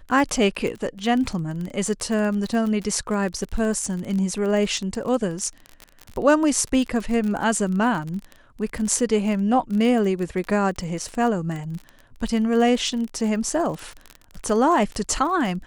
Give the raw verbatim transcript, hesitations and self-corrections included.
I take it that gentleman is a term that only describes a person in his relation to others, but when we speak of him as a man, we consider him not merely with regard to his fellow men, but in relation to himself, to life, to time,